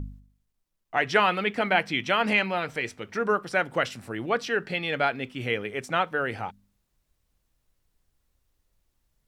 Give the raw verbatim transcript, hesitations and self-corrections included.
All right, John, let me come back to you. John Hamlin on Facebook. Drew Berquist, I have a question for you. What's your opinion about Nikki Haley? It's not very hot.